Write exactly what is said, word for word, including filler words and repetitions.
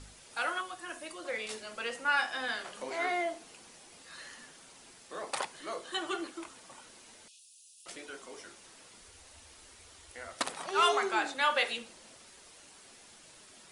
I don't know what kind of pickles they're using, but it's not, um... kosher? Girl, look. I don't know. I think they're kosher. Yeah. Oh my gosh, no, baby.